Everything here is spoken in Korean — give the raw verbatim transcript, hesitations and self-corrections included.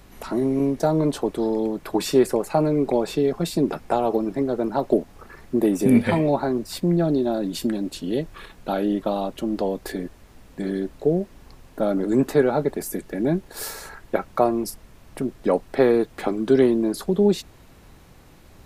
당장은 저도 도시에서 사는 것이 훨씬 낫다라고는 생각은 하고, 근데 이제 음, 네. 향후 한 십 년이나 이십 년 뒤에 나이가 좀 더 늙고 그다음에 은퇴를 하게 됐을 때는 약간 좀 옆에 변두리에 있는 소도시